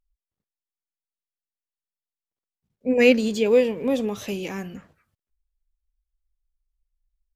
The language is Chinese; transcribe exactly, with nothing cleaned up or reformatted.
没理解为什么为什么黑暗呢？